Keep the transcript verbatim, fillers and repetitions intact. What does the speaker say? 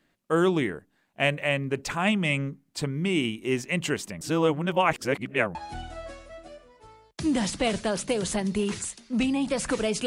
earlier. And and the timing, to me, is interesting. Desperta els teus sentits. Vine i descobreix